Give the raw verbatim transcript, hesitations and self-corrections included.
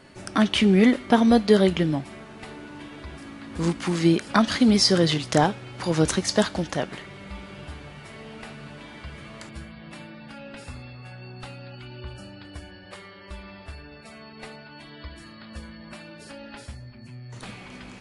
un cumul par mode de règlement. Vous pouvez imprimer ce résultat pour votre expert comptable.